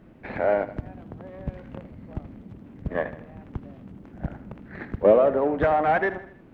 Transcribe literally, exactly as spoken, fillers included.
Uh, yeah. Uh, well, old John, I didn't